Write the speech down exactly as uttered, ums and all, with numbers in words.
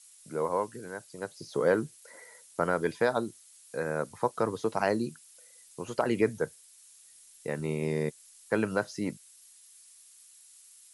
لو هاوجه لنفسي نفس السؤال، فأنا بالفعل آآ بافكّر بصوت عالي، وصوت عالي جدًا، يعني باكلّم نفسي